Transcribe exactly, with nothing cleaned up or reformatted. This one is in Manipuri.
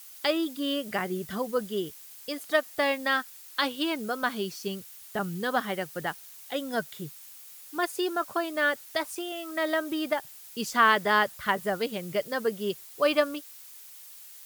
ꯑꯩꯒꯤ ꯒꯥꯔꯤ ꯊꯧꯕꯒꯤ ꯏꯟꯁꯇ꯭ꯔꯛꯇꯔꯅ ꯑꯍꯦꯟꯕ ꯃꯍꯩꯁꯤꯡ ꯇꯝꯅꯕ ꯍꯥꯏꯔꯛꯄꯗ ꯑꯩ ꯉꯛꯈꯤ꯫ ꯃꯁꯤ ꯃꯈꯣꯏꯅ ꯇꯁꯦꯡꯅ ꯂꯝꯕꯤꯗ ꯏꯁꯥꯗ ꯊꯥꯖꯕ ꯍꯦꯟꯒꯠꯅꯕꯒꯤ ꯑꯣꯏꯔꯝꯃꯤ꯫